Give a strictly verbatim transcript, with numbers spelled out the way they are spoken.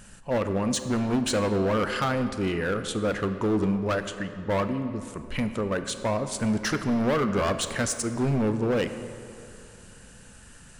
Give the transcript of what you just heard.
All at once, Gwen leaps out of the water high into the air, so that her golden black streaked body with the panther-like spots and the trickling water drops casts a gleam over the lake.